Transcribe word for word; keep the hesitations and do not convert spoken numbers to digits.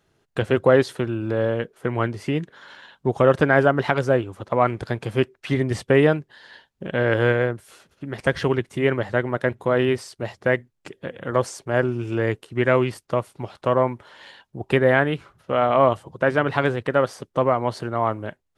كافيه كويس في ال- في المهندسين، وقررت اني عايز اعمل حاجه زيه. فطبعا ده كان كافيه كبير نسبيا، آه، في- محتاج شغل كتير، محتاج مكان كويس، محتاج راس مال كبير اوي، ستاف محترم وكده يعني. فاه فكنت عايز اعمل حاجه زي كده بس بطبع مصري نوعا ما.